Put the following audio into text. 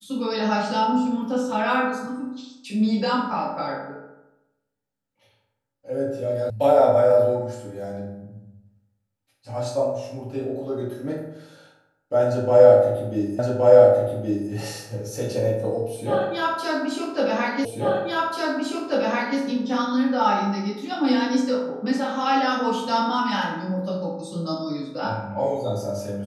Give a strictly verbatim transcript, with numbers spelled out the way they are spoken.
su böyle haşlanmış yumurta sarardı. Hiç midem kalkardı. Evet ya, yani baya baya zormuştur yani. Haşlanmış yumurtayı okula götürmek bence baya kötü bir bence baya kötü bir seçenek ve opsiyon. Yani yapacak bir şey yok tabii. Herkes yani yapacak bir şey yok tabii. Herkes imkanları dahilinde getiriyor ama yani işte mesela hala hoşlanmam yani yumurta kokusundan o yüzden. Hmm, o yüzden sen sevmiyorsun.